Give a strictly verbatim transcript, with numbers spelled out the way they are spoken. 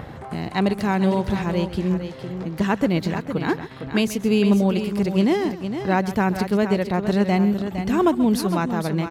ඇමරිකානු ප්‍රහාරයකින් ඝාතනයට ලක් වුණා. මේ සිදුවීම මූලික කරගෙන රාජතාන්ත්‍රිකව දෙරට අතර දැන් ඉතාමත් මුන්සුම් වාතාවරණයක්